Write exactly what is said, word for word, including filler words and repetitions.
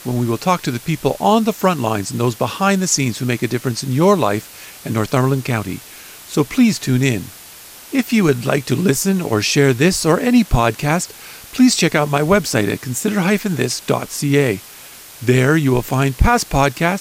when we will talk to the people on the front lines and those behind the scenes who make a difference in your life and Northumberland County. So please tune in. If you would like to listen or share this or any podcast, please check out my website at consider dash this dot c a. There you will find past podcasts